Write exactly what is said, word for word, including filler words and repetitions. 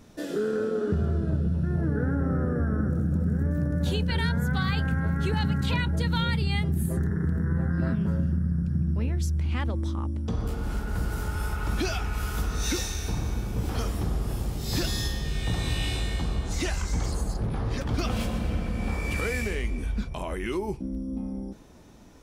Keep it up, Spike! You have a captive audience! Hmm. Where's Paddle Pop? Training, are you?